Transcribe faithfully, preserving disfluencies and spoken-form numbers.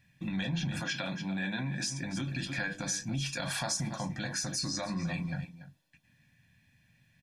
Menschenverstand nennen, ist in Wirklichkeit das Nicht-Erfassen komplexer Zusammenhänge.